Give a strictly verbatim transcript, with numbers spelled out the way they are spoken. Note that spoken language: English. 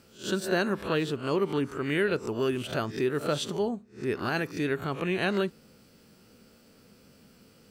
Since then, her plays have notably premiered at the Williamstown Theatre Festival, the Atlantic Theatre Company, and Lincoln.